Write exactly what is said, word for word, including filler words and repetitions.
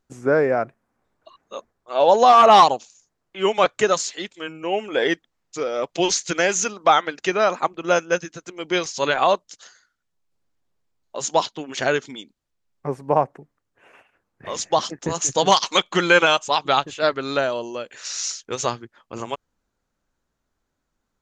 ازاي يعني؟ آه، والله انا اعرف. يومك كده صحيت من النوم لقيت آه، بوست نازل بعمل كده الحمد لله التي تتم به الصالحات، اصبحت مش عارف مين. اصبعته. اصبحت اصطبحنا كلنا يا صاحبي، عشاء بالله والله. يا صاحبي ولا